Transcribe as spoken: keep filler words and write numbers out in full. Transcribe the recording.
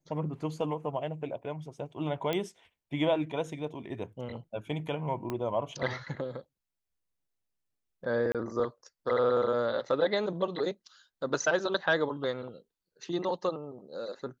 عشان برضه توصل لنقطه معينه في الافلام والمسلسلات تقول انا كويس، تيجي بقى الكلاسيك ده تقول ايه ده، مم. فين الكلام اللي هو بيقوله ده، ما اعرفش حاجه. ايوه بالظبط. ف... فده جانب برضو ايه. بس عايز اقول لك حاجه برضو، يعني في نقطه إن- في